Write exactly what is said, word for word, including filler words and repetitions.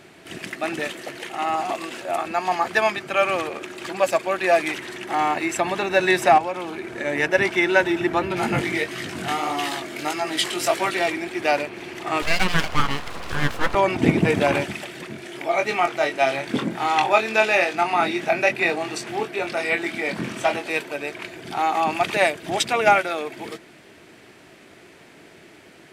ಬಂದೆ. ನಮ್ಮ ಮಾಧ್ಯಮ ಮಿತ್ರರು ತುಂಬ ಸಪೋರ್ಟಿವ್ ಆಗಿ ಈ ಸಮುದ್ರದಲ್ಲಿ ಸಹ ಅವರು ಹೆದರಿಕೆ ಇಲ್ಲದೆ ಇಲ್ಲಿ ಬಂದು ನನ್ನೊಟ್ಟಿಗೆ ನನ್ನನ್ನು ಇಷ್ಟು ಸಪೋರ್ಟಿವ್ ಆಗಿ ನಿಂತಿದ್ದಾರೆ. ಫೋಟೋವನ್ನು ತೆಗಿತಾ ಇದ್ದಾರೆ, ವರದಿ ಮಾಡ್ತಾ ಇದ್ದಾರೆ. ಅವರಿಂದಲೇ ನಮ್ಮ ಈ ತಂಡಕ್ಕೆ ಒಂದು ಸ್ಫೂರ್ತಿ ಅಂತ ಹೇಳಲಿಕ್ಕೆ ಸಾಧ್ಯತೆ ಇರ್ತದೆ. ಮತ್ತು ಕೋಸ್ಟಲ್ ಗಾರ್ಡ್